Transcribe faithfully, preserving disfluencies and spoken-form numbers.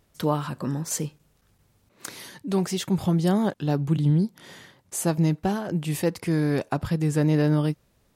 l'histoire a commencé. Donc si je comprends bien, la boulimie, ça venait pas du fait que après des années d'anorexie,